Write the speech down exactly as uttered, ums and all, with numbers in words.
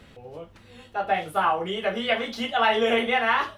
จะแต่งเสาร์นี้แต่พี่ยังไม่คิดอะไรเลยเนี่ยนะ